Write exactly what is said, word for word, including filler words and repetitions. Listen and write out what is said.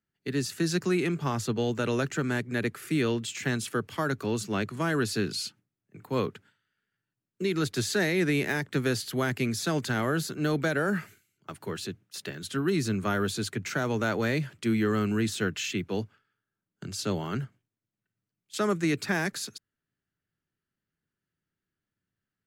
It is physically impossible that electromagnetic fields transfer particles like viruses." End quote. Needless to say, the activists whacking cell towers know better. Of course, it stands to reason viruses could travel that way. Do your own research, sheeple. And so on. Some of the attacks